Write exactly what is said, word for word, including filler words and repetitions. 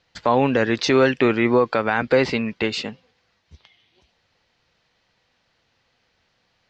It is found a ritual to revoke a vampire's invitation.